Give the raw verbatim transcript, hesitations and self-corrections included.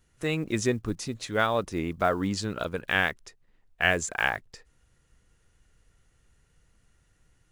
Thing is in potentiality by reason of an act, as act.